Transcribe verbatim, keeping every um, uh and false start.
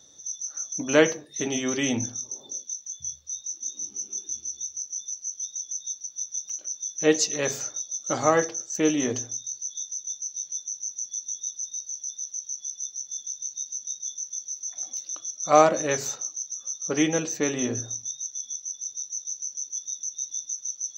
blood in urine, H F, a heart failure, R F, renal failure,